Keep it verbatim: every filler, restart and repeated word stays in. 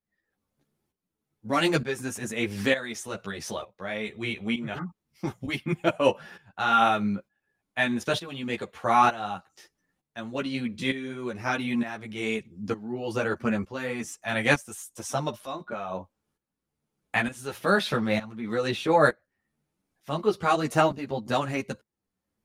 running a business is a very slippery slope, right? We we know, mm-hmm. we know, um, and especially when you make a product, and what do you do, and how do you navigate the rules that are put in place? And I guess to, to sum up Funko, and this is a first for me, I'm gonna be really short. Funko's probably telling people don't hate the